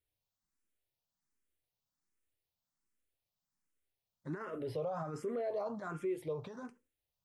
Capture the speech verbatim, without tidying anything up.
لا بصراحة، بس هم يعني عندي على الفيس لو كده.